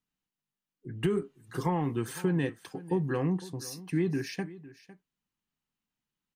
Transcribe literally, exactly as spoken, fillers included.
Deux grandes fenêtres oblongues sont situées de chaque côté.